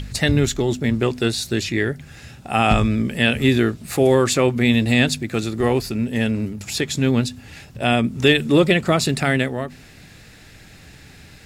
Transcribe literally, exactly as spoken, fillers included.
ten new schools being built this, this year. Um, and either four or so being enhanced because of the growth and, and six new ones. Um, they're looking across the entire network.